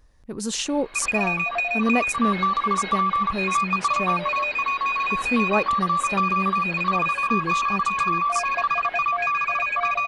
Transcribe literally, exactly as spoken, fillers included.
It was a short scare, and the next moment he was again composed in his chair, with three white men standing over him in rather foolish attitudes.